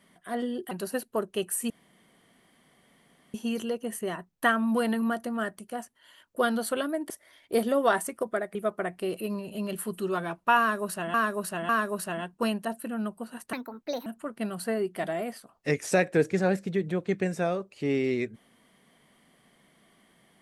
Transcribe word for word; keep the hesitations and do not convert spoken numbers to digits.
al entonces, ¿por qué exigirle que sea tan bueno en matemáticas cuando solamente es lo básico para que, para que en, en el futuro haga pagos, haga pagos, haga pagos, haga cuentas, pero no cosas tan complejas porque no se dedicará a eso? Exacto, es que sabes que yo, yo que he pensado que